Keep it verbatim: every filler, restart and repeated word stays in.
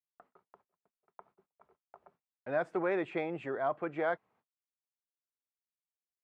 And that's the way to change your output jack